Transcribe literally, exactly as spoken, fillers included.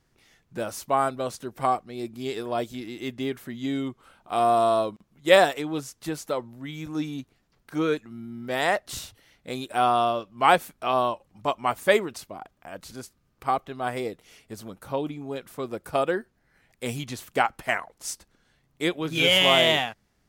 the spine buster popped me again like it, it did for you. Uh, yeah, it was just a really good match. And uh, my uh, but my favorite spot, I just popped in my head, is when Cody went for the cutter and he just got pounced. It was yeah. just like